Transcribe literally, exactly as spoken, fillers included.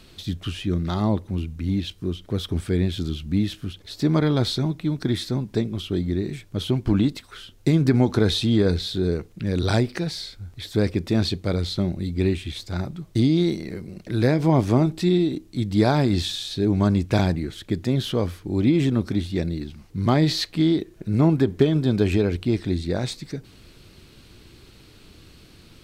institucional com os bispos, com as conferências dos bispos. Isso tem uma relação que um cristão tem com sua igreja, mas são políticos. Em democracias eh, laicas, isto é, que tem a separação igreja e Estado, e levam avante ideais humanitários que têm sua origem no cristianismo, mas que não dependem da hierarquia eclesiástica,